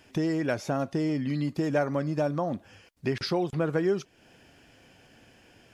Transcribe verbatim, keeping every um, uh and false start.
la santé, l'unité, l'harmonie dans le monde. Des choses merveilleuses.